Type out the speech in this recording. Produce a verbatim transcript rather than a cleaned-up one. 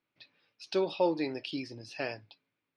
still holding the keys in his hand.